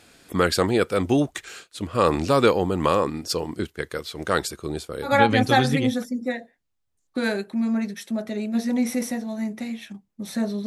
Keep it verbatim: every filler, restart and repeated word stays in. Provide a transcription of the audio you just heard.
uppmärksamhet. En bok som handlade om en man som utpekades som gangsterkung i Sverige. Agora a pensar as vinhas assim que, que, que o meu marido costuma ter aí, mas eu nem sei se é do Alentejo, ou se é do